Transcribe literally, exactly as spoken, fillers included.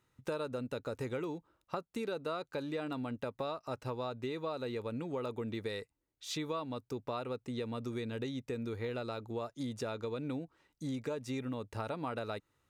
ಇತರ ದಂತಕಥೆಗಳು ಹತ್ತಿರದ ಕಲ್ಯಾಣ ಮಂಟಪ ಅಥವಾ ದೇವಾಲಯವನ್ನು ಒಳಗೊಂಡಿವೆ. ಶಿವ ಮತ್ತು ಪಾರ್ವತಿಯ ಮದುವೆ ನಡೆಯಿತೆಂದು ಹೇಳಲಾಗುವ ಈ ಜಾಗವನ್ನು ಈಗ ಜೀರ್ಣೋದ್ಧಾರ ಮಾಡಲಾಗಿದೆ.